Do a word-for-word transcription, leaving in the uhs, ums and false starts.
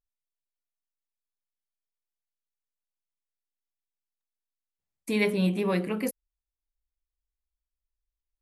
Sí, definitivo. Y creo que